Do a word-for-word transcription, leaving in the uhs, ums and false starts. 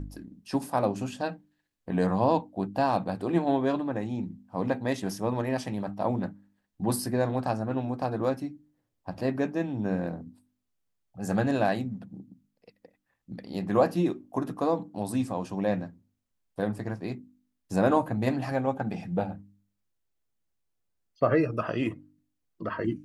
تشوف على وشوشها الارهاق والتعب. هتقولي هما بياخدوا ملايين، هقول لك ماشي، بس بياخدوا ملايين عشان يمتعونا. بص كده المتعه زمان والمتعه دلوقتي، هتلاقي بجد ان زمان اللعيب، يعني دلوقتي كرة القدم وظيفة أو شغلانة. فاهم الفكرة في إيه؟ زمان هو كان بيعمل حاجة اللي هو كان بيحبها. صحيح، ده حقيقي، ده حقيقي.